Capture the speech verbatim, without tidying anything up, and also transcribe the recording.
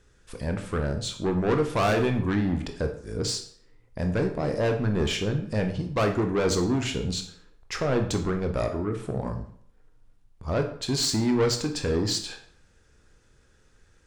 and friends were mortified and grieved at this, and they by admonition, and he by good resolutions, tried to bring about a reform. But to see was to taste,